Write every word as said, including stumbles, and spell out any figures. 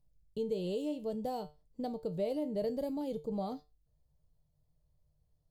இந்த ஏஐ வந்தா நமக்கு வேலை நிரந்தரமா இருக்குமா?